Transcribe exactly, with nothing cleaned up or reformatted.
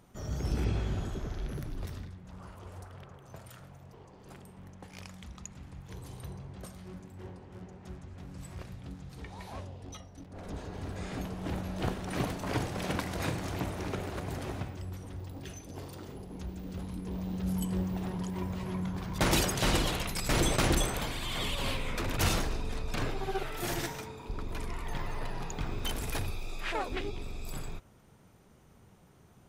Help me.